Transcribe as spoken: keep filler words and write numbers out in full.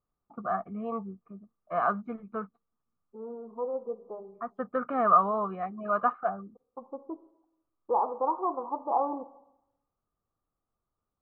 تبقى الهندي كده، آه، قصدي التركي. امم حلو جدا. حاسه التركي هيبقى واو، يعني هو تحفه قوي. لا بصراحة أنا بحب أوي